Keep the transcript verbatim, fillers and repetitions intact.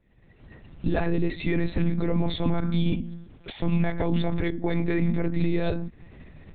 Las lesiones en el cromosoma Y son una causa frecuente de infertilidad.